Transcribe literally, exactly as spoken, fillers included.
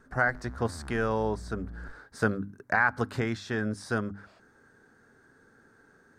practical skills, some some applications, some